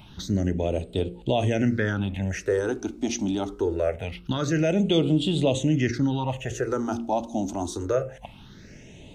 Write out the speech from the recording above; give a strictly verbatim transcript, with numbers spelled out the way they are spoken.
ibarətdir. Layihənin bəyan edilmiş dəyəri qırx beş milyard dollardır. Nazirlərin dördüncü iclasının yekun olaraq keçirilən mətbuat konfransında